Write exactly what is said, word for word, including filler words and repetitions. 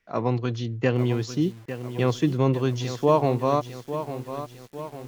à vendredi dernier aussi. Et ensuite, vendredi soir, on va...